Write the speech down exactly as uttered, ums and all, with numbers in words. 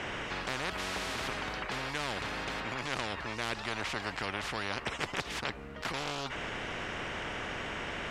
No, no, not gonna sugarcoat it for you. It's a cold